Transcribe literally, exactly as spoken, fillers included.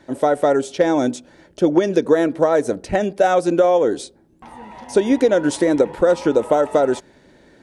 Firefighters Challenge to win the grand prize of ten thousand dollars. So you can understand the pressure the firefighters